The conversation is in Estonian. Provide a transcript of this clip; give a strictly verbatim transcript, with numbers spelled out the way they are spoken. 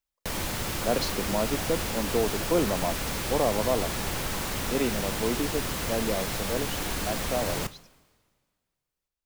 Värsked maasikad on toodud Põlvamaalt, Orava vallast. Erinevad hoidised välja otsa valust, Mäkra vallast.